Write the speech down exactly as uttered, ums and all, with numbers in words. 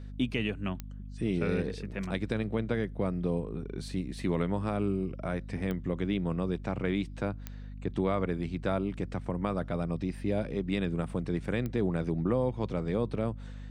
y que ellos no. Sí, o sea, eh, hay que tener en cuenta que cuando, si, si volvemos al, a este ejemplo que dimos, ¿no? De esta revista que tú abres digital, que está formada, cada noticia eh, viene de una fuente diferente, una es de un blog, otra de otra.